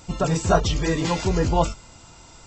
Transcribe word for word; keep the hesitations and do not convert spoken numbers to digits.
messaggi veri, non come i vostri